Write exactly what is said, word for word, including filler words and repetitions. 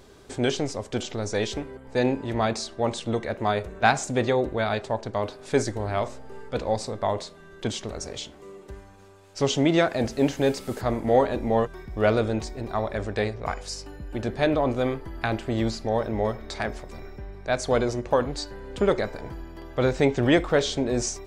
definitions of digitalization. Then you might want to look at my last video where I talked about physical health, but also about digitalization. Social media and internet become more and more relevant in our everyday lives. We depend on them and we use more and more time for them. That's why it is important to look at them. But I think the real question is,